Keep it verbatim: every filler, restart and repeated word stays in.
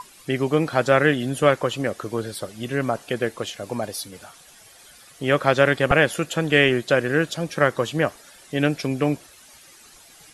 미국은 가자를 인수할 것이며 그곳에서 일을 맡게 될 것이라고 말했습니다. 이어 가자를 개발해 수천 개의 일자리를 창출할 것이며 이는 중동